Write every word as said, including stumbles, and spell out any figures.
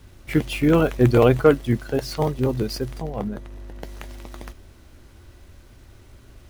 La culture et de récolte du cresson dure de septembre à mai.